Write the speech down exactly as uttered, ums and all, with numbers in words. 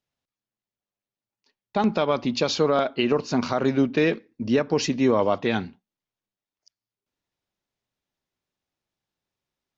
Tanta bat itsasora erortzen jarri dute diapositiba batean.